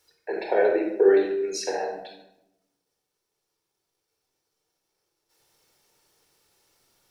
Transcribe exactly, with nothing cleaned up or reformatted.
entirely buried in sand.